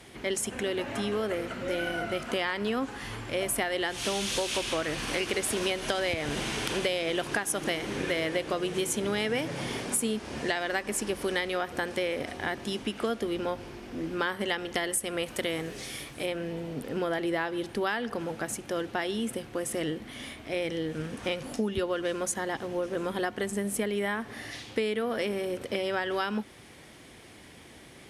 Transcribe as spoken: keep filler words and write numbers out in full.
El ciclo electivo de, de, de este año eh, se adelantó un poco por el crecimiento de, de los casos de, de, de COVID diecinueve. Sí, la verdad que sí que fue un año bastante atípico, tuvimos más de la mitad del semestre en, en modalidad virtual, como casi todo el país. Después el, el, en julio volvemos a la, volvemos a la presencialidad, pero eh, evaluamos